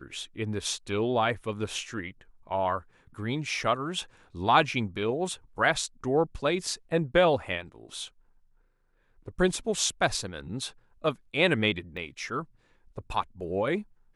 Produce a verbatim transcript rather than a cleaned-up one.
in the still life of the street are green shutters, lodging bills, brass door plates, and bell handles. The principal specimens of animated nature, the potboy,